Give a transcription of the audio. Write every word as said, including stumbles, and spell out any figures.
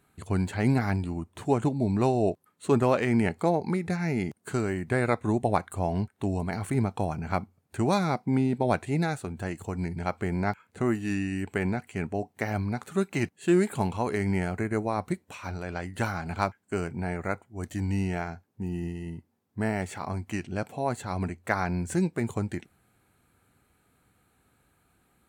คนใช้งานอยู่ทั่วทุกมุมโลกส่วนตัวเองเนี่ยก็ไม่ได้เคยได้รับรู้ประวัติของตัว McAfee มาก่อนนะครับถือว่ามีประวัติที่น่าสนใจอีกคนหนึ่งนะครับเป็นนักเทคโนโลยีเป็นนักเขียนโปรแกรมนักธุรกิจชีวิตของเขาเองเนี่ยเรียกได้ว่าพลิกผันหลายๆอย่างนะครับเกิดในรัฐเวอร์จิเนียมีแม่ชาวอังกฤษและพ่อชาวอเมริกันซึ่งเป็นคนติด